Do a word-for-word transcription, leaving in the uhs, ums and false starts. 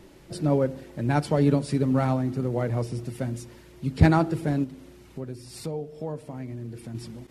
know it, and that's why you don't see them rallying to the White House's defense. You cannot defend what is so horrifying and indefensible.